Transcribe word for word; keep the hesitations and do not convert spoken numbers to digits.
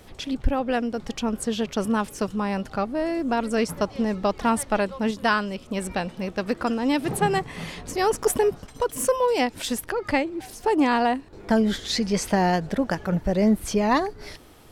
Czyli problem dotyczący rzeczoznawców majątkowych, bardzo istotny, bo transparentność danych niezbędnych do wykonania wyceny. W związku z tym podsumuję, wszystko okej, wspaniale. To już trzydziesta druga konferencja.